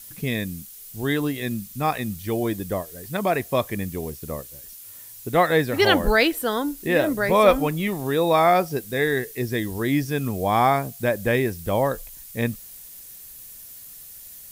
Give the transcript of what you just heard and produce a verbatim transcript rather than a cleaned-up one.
can really in, not enjoy the dark days. Nobody fucking enjoys the dark days. The dark days are hard. You can hard. embrace them. You yeah, embrace but them. When you realize that there is a reason why that day is dark, and